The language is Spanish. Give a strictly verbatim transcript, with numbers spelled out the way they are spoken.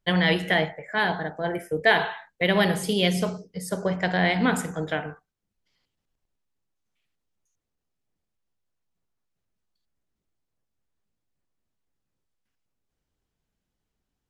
una vista despejada para poder disfrutar. Pero bueno, sí, eso, eso cuesta cada vez más encontrarlo.